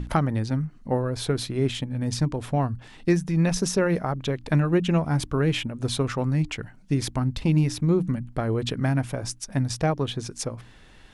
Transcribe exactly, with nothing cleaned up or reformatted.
Communism, or association in a simple form, is the necessary object and original aspiration of the social nature, the spontaneous movement by which it manifests and establishes itself.